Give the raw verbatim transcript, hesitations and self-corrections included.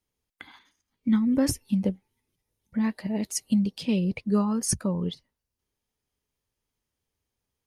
Numbers in the brackets indicate goals scored.